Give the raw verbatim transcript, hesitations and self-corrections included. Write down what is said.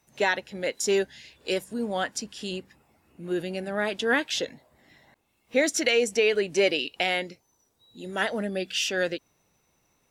got to commit to if we want to keep moving in the right direction. Here's today's daily ditty, and you might want to make sure that